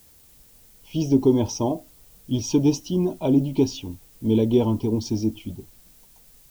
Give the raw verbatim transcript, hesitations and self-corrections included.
Fils de commerçant, il se destine à l'éducation, mais la guerre interrompt ses études.